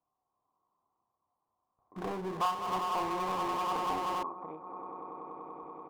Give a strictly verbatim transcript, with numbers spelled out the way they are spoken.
Леди Баг настояла еще посмотреть.